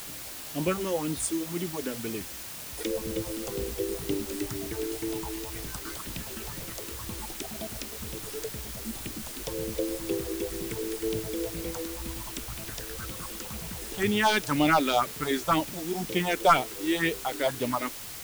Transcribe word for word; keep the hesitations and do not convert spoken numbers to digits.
Amber mo nsuo muri boda bele. Kenya jamana la president Uhuru Kenyatta ye aga jamana